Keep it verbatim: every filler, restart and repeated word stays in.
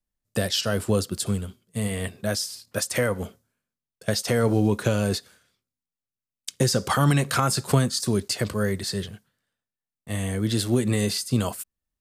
that strife was between them. And that's that's terrible. That's terrible because it's a permanent consequence to a temporary decision. And we just witnessed, you know,